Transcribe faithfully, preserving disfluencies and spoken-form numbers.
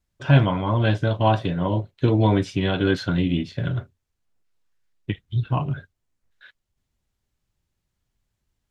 太忙嘛，没时间花钱，然后就莫名其妙就会存了一笔钱了，也挺好的。